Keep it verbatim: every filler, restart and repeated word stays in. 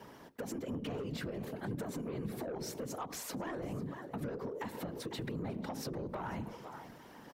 doesn't engage with and doesn't reinforce this upswelling of local efforts which have been made possible by